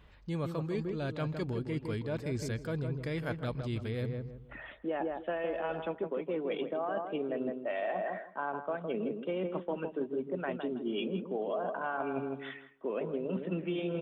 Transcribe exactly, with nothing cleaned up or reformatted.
Nhưng mà không biết là trong cái buổi gây quỹ đó thì sẽ có những cái hoạt động gì vậy em? Dạ, yeah, so um, trong cái buổi gây quỹ đó thì mình sẽ um, có những cái performances, cái màn trình diễn của um, của những sinh viên